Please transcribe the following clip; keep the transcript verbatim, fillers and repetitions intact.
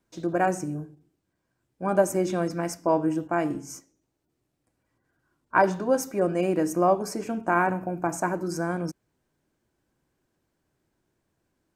do Brasil, uma das regiões mais pobres do país. As duas pioneiras logo se juntaram com o passar dos anos